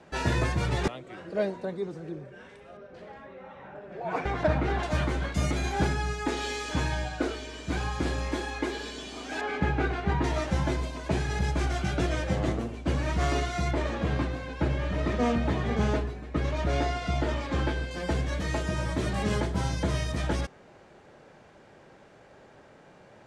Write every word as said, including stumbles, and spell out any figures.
Tranquilo. Tranquilo, tranquilo.